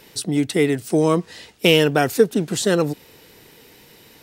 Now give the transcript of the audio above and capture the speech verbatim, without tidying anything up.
This mutated form, and about fifty percent of